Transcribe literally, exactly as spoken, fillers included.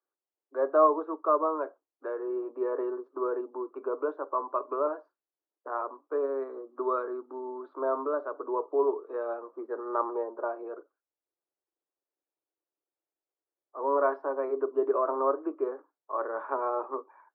Gak tau, gue suka banget dari dia rilis dua ribu tiga belas apa empat belas sampai dua ribu sembilan belas apa dua puluh yang season enam-nya yang terakhir. Aku ngerasa kayak hidup jadi orang Nordik ya, orang